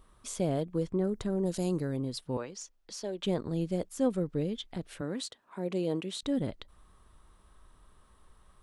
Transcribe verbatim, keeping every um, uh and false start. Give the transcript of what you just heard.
he said with no tone of anger in his voice, so gently that Silverbridge at first hardly understood it.